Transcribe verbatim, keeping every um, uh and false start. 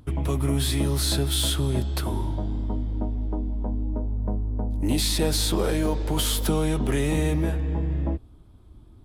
Погрузился в суету, неся свое пустое бремя.